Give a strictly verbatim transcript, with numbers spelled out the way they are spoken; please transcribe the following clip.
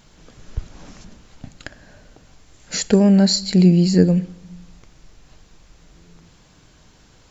что у нас с телевизором